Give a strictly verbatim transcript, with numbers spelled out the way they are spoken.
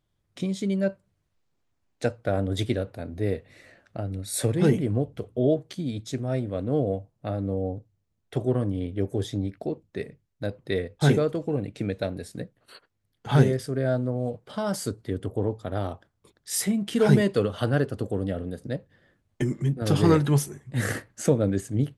禁止になっちゃったあの時期だったんで、あの、それはい。よりもっと大きい一枚岩の、あの、ところに旅行しに行こうってなって、違はい。うところに決めたんですね。で、はい。それあの、パースっていうところから はい。せんキロメートル 離れたところにあるんですね。え、めっちゃ離れなので、てますね。そうなんです。3